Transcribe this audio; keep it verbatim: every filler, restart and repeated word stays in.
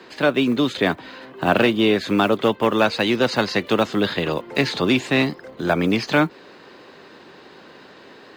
de Industria a Reyes Maroto por las ayudas al sector azulejero. Esto dice la ministra.